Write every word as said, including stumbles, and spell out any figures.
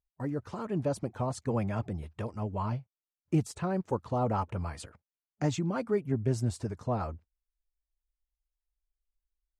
Are your cloud investment costs going up and you don't know why? It's time for Cloud Optimizer. As you migrate your business to the cloud,